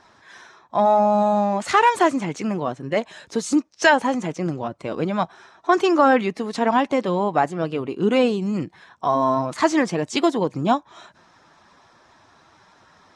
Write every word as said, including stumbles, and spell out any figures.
어, 사람 사진 잘 찍는 것 같은데? 저 진짜 사진 잘 찍는 것 같아요. 왜냐면, 헌팅걸 유튜브 촬영할 때도 마지막에 우리 의뢰인, 어, 사진을 제가 찍어주거든요.